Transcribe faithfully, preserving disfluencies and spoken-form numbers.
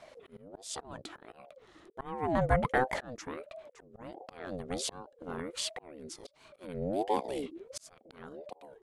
was somewhat tired, but I remembered our contract to write down the result of our experiences and immediately sat down to do it.